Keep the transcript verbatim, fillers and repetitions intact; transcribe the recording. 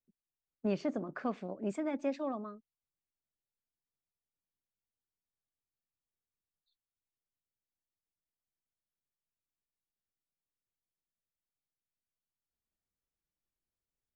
你是怎么克服？你现在接受了吗？